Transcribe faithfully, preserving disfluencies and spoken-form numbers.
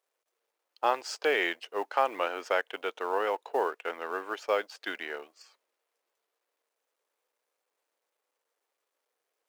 On stage, Okonma has acted at the Royal Court and the Riverside Studios.